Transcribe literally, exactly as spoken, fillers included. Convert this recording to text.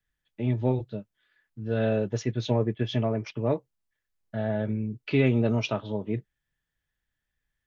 em volta da, da situação habitacional em Portugal, ahm, que ainda não está resolvido.